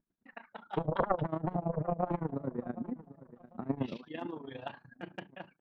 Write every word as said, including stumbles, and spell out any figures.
Yani. Aynen. Ya mı bu ya?